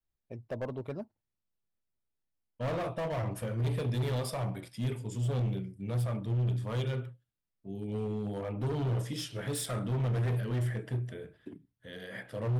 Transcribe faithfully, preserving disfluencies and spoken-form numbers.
انت برضو كده؟ اه لا طبعا في امريكا الدنيا اصعب بكتير، خصوصا ان الناس عندهم بتفايرل، وعندهم مفيش بحس عندهم مبادئ قوي في حته آه، احترام